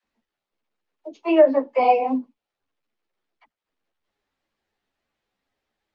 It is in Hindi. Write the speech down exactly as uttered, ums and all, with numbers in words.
कुछ भी कर सकते हैं ये।